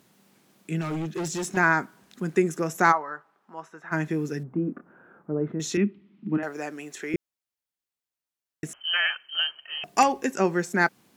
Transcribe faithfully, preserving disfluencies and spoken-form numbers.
you know, you, it's just not, when things go sour, most of the time, if it was a deep relationship, whatever that means for you. It's, oh, it's over, snap.